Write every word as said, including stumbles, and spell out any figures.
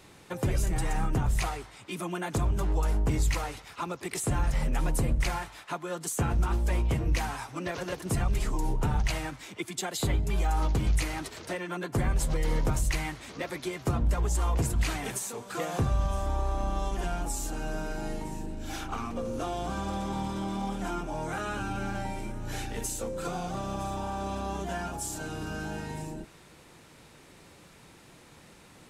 I'm face down, I fight, even when I don't know what is right. I'ma pick a side, and I'ma take pride. I will decide my fate, and I will never let them tell me who I am. If you try to shake me, I'll be damned. Planet on the ground is where I stand. Never give up, that was always the plan. It's so cold yeah. outside, I'm alone, I'm alright. It's so cold outside.